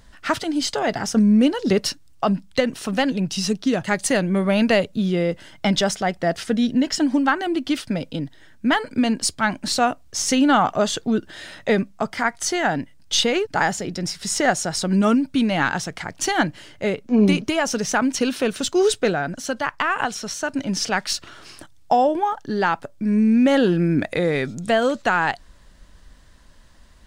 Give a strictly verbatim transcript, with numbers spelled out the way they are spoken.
haft en historie, der så minder lidt om den forvandling, de så giver karakteren Miranda i uh, And Just Like That. Fordi Nixon, hun var nemlig gift med en mand, men sprang så senere også ud. Øhm, og karakteren Che, der altså identificerer sig som non-binær, altså karakteren, øh, mm. det, det er altså det samme tilfælde for skuespilleren. Så der er altså sådan en slags overlap mellem, øh, hvad der